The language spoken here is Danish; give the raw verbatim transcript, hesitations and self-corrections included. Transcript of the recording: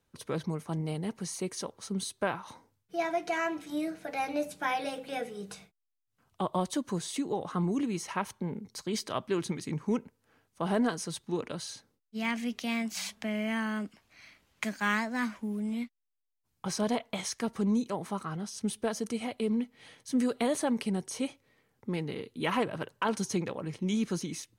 Et spørgsmål fra Nana på seks år, som spørger. Jeg vil gerne vide, hvordan et spejlæg bliver hvidt. Og Otto på syv år har muligvis haft en trist oplevelse med sin hund, for han har altså spurgt os. Jeg vil gerne spørge om, græder hunde? Og så er der Asger på ni år fra Randers, som spørger sig det her emne, som vi jo alle sammen kender til. Men øh, jeg har i hvert fald aldrig tænkt over det lige præcis